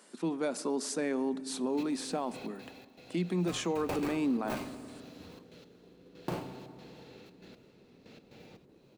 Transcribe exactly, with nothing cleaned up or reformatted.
The vessel sailed slowly southward, keeping the shore of the mainland.